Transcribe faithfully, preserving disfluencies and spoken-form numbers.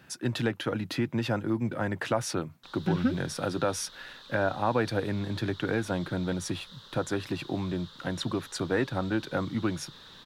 Intellektualität nicht an irgendeine Klasse gebunden mhm. ist. Also dass äh, ArbeiterInnen intellektuell sein können, wenn es sich tatsächlich um den, einen Zugriff zur Welt handelt. Ähm, übrigens